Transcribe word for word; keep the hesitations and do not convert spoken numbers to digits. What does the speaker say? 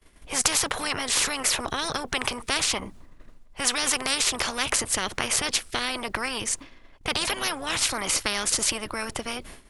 His disappointment shrinks from all open confession. His resignation collects itself by such fine degrees that even my watchfulness fails to see the growth of it.